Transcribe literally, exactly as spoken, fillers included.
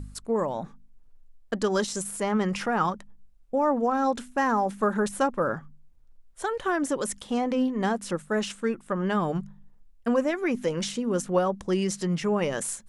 squirrel, a delicious salmon trout, or wild fowl for her supper. Sometimes it was candy, nuts, or fresh fruit from Nome, and with everything she was well pleased and joyous.